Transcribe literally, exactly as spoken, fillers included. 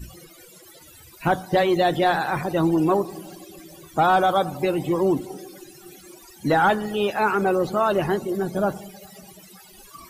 حتى إذا جاء أحدهم الموت قال رب ارجعون لعلي أعمل صالحا فيما تركت